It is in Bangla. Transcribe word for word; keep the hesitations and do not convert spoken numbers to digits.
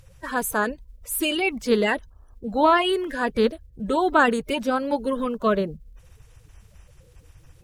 হাসান সিলেট জেলার গোয়াইনঘাটের ডৌবাড়ীতে জন্মগ্রহণ করেন।